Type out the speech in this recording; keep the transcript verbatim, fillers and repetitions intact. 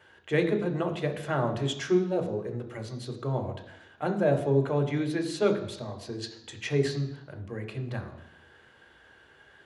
Jacob had not yet found his true level in the presence of God, and therefore God uses circumstances to chasten and break him down.